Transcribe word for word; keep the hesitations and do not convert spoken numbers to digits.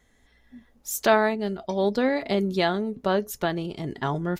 Starring an older and young Bugs Bunny and Elmer